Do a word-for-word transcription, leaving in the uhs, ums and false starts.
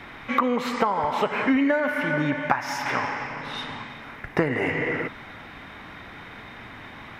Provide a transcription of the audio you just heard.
constance, une infinie patience. Telle est